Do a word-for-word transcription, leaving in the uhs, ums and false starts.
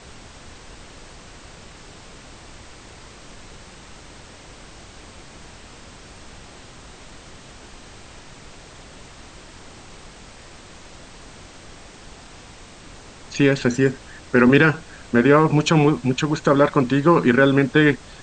Sí es, así es. Pero mira, me dio mucho, mu- mucho gusto hablar contigo y realmente